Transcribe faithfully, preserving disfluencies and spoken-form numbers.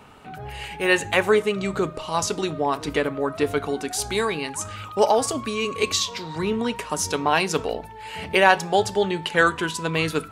It has everything you could possibly want to get a more difficult experience, while also being extremely customizable. It adds multiple new characters to the maze with